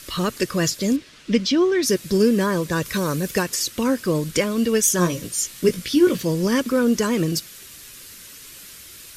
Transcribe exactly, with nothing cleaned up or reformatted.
Pop the question? The jewelers at Blue Nile dot com have got sparkle down to a science with beautiful lab-grown diamonds